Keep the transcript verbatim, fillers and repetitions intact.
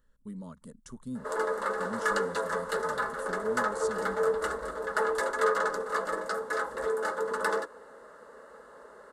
We might get took in. The issue was before all was said and done.